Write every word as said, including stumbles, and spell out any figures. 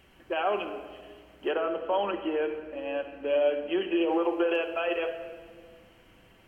down and get on the phone again, and uh, usually a little bit at night after